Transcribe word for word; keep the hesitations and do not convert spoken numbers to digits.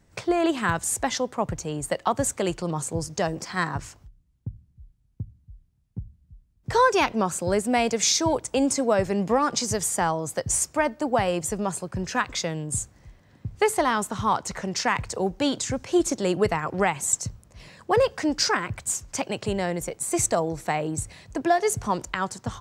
clearly have special properties that other skeletal muscles don't have. Cardiac muscle is made of short, interwoven branches of cells that spread the waves of muscle contractions. This allows the heart to contract or beat repeatedly without rest. When it contracts, technically known as its systole phase, the blood is pumped out of the